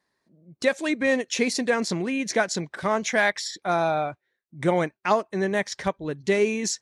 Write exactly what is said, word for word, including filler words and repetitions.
definitely been chasing down some leads, got some contracts uh, going out in the next couple of days.